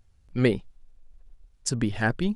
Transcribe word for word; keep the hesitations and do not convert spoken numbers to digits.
Me. To be happy?